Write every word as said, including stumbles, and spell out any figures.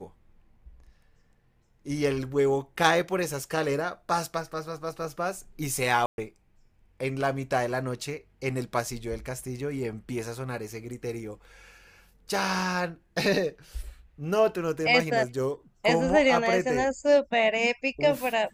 Y el huevo cae por esa escalera, pas, pas, pas, pas, pas, pas, pas, y se abre en la mitad de la noche en el pasillo del castillo y empieza a sonar ese griterío. ¡Chan! No, tú no te imaginas, yo... Eso sería una escena súper épica para,